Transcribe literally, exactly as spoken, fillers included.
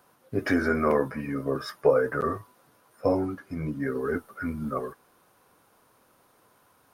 It is an herbivorous spider found in Europe and North America.